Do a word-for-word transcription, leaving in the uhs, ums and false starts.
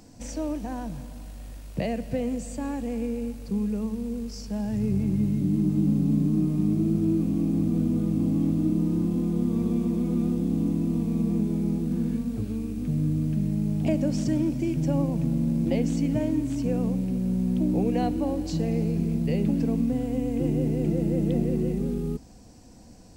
Sola per pensare, tu lo sai. Ed ho sentito nel silenzio una voce dentro me.